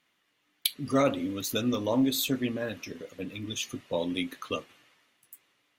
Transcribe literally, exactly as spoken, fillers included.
Gradi was then the longest serving manager of an English Football League club.